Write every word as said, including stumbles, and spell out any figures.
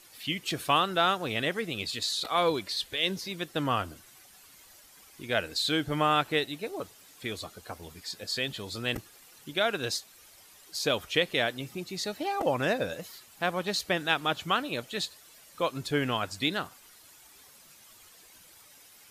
future fund, aren't we? And everything is just so expensive at the moment. You go to the supermarket, you get what feels like a couple of essentials, and then you go to this self-checkout and you think to yourself, how on earth have I just spent that much money? I've just gotten two nights' dinner.